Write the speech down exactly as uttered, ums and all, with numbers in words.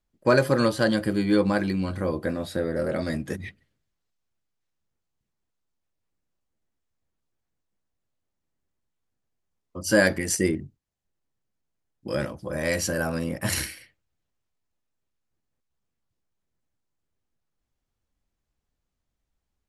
¿Cuáles fueron los años que vivió Marilyn Monroe? Que no sé verdaderamente. O sea que sí. Bueno, pues esa era mía.